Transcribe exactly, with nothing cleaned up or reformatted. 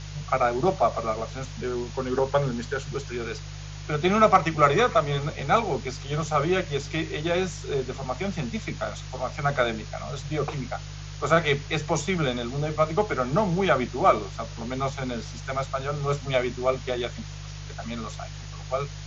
para Europa, para las relaciones de, con Europa en el Ministerio de Asuntos Exteriores. Pero tiene una particularidad también en, en algo, que es que yo no sabía, que es que ella es eh, de formación científica, es formación académica, ¿no? Es bioquímica. Cosa que es posible en el mundo diplomático, pero no muy habitual. O sea, por lo menos en el sistema español no es muy habitual que haya científicos, que también los hay. Con lo cual,